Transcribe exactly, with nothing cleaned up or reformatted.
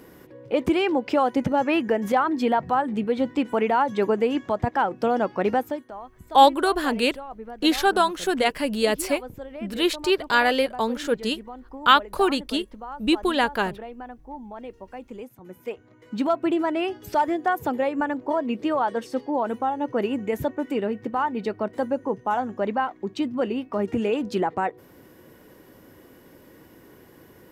एथिरे मुख्य अतिथि भावे गंजाम जिलापाल दिव्यज्योति परिड़ा जोगदेई पताका उत्तोलन करिबा सहित अग्रभागेर ईषद अंश देखा गियाछे दृष्टिर आड़ालेर अंशटी आक्षरिकी विपुलाकार। युवपीढ़ी माने स्वाधीनता संग्रामी मानक नीति और आदर्श को अनुपालन करी देश प्रति रहितबा निज कर्तव्य को पालन करिबा उचित बोली कहिथिले जिलापाल।